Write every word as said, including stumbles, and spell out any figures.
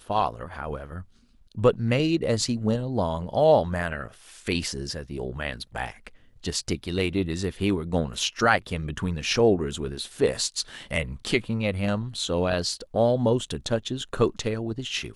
father, however, but made as he went along all manner of faces at the old man's back, gesticulated as if he were going to strike him between the shoulders with his fists, and kicking at him so as to almost to touch his coat tail with his shoe.